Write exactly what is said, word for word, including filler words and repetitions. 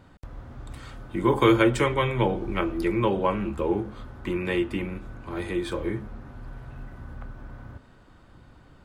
如果佢喺將軍澳銀影路揾唔到便利店買汽水